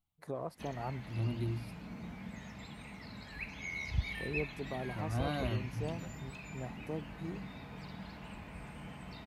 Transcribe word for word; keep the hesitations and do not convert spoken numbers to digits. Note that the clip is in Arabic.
فكرة أصلا عندي. جميل جدا. فهي بتبقى على حسب تمام. الإنسان محتاج إيه.